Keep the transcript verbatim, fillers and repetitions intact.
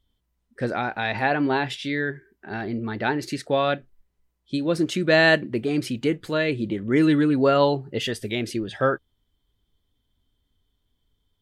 because I, I had him last year uh, in my Dynasty squad. He wasn't too bad. The games he did play, he did really, really well. It's just the games he was hurt.